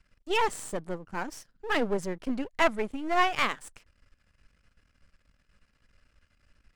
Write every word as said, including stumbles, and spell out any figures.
"Yes," said Little Claus. "My wizard can do everything that I ask."